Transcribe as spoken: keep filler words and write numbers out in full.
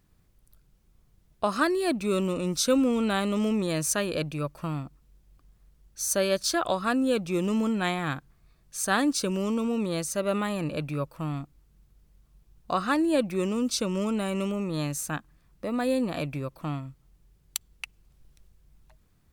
Ɔha ne aduonu nkyɛmu nan no mu mmiɛnsa yɛ aduɔkron. Sɛ yɛkyɛ ɔha ne aduonu mu nan a, saa nkyɛmu no mu mmiɛnsa bɛma yɛn aduɔkron. Ɔha ne aduonu nkyɛmu nan no mu mmiɛnsa bɛma yɛnya aduɔkron.